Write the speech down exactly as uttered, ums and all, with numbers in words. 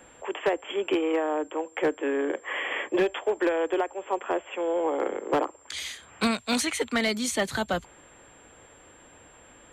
coup de fatigue et euh, donc de, de troubles de la concentration. Euh, voilà. On, on sait que cette maladie s'attrape après